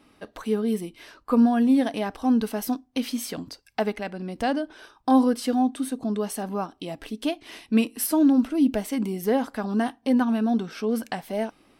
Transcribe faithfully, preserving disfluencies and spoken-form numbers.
prioriser, comment lire et apprendre de façon efficiente, avec la bonne méthode, en retirant tout ce qu'on doit savoir et appliquer, mais sans non plus y passer des heures car on a énormément de choses à faire